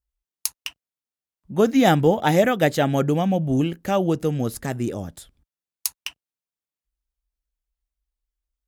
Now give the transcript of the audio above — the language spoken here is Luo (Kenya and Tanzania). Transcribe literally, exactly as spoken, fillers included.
Godhiambo aheroga chamo oduma mobul kawuotho mos kadhi ot.